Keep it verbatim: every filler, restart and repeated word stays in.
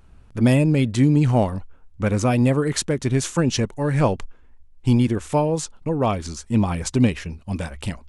The man may do me harm, but as I never expected his friendship or help, he neither falls nor rises in my estimation on that account.